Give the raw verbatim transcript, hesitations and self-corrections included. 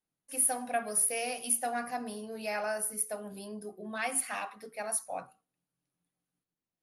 que são para você estão a caminho e elas estão vindo o mais rápido que elas podem.